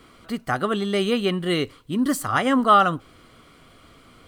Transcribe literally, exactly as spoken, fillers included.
தகவல் இல்லையே என்று இன்று சாயங்காலம்